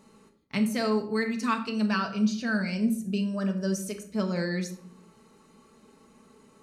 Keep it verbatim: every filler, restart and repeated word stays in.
And so we're going to be talking about insurance being one of those six pillars